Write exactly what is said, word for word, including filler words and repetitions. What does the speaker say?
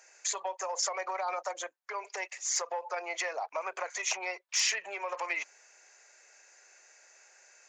sobotę od samego rana, także piątek, sobota, niedziela. Mamy praktycznie trzy dni, można powiedzieć,